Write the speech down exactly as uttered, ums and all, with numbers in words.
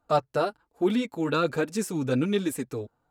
ಅತ್ತ ಹುಲಿ ಕೂಡ ಘರ್ಜಿಸುವುದನ್ನು ನಿಲ್ಲಿಸಿತು.